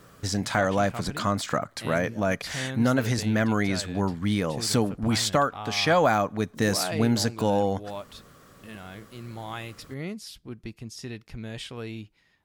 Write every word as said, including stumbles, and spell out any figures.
his entire life was a construct, right? Like none of his memories were real. So we start the show out with this whimsical... What, you know, in my experience, would be considered commercially